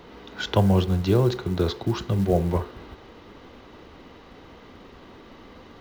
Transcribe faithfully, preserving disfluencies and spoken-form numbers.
что можно делать когда скучно бомба